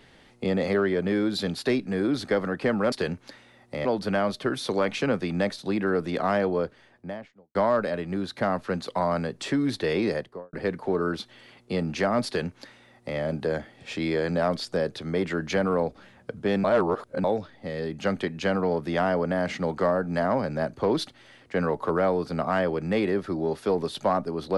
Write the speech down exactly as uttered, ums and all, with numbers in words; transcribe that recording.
In area news and state news, Governor Kim Reynolds announced her selection of the next leader of the Iowa National Guard at a news conference on Tuesday at Guard headquarters in Johnston. And uh, she announced that Major General Ben Lehrer, adjutant general of the Iowa National Guard, now in that post. General Correll is an Iowa native who will fill the spot that was left